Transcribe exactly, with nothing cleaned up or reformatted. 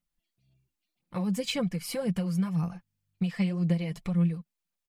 «А вот зачем ты все это узнавала?» Михаил ударяет по рулю.